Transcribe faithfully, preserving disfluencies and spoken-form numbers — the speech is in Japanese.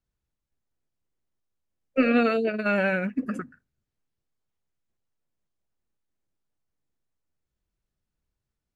うんうんうんうんうん。そっかそっか。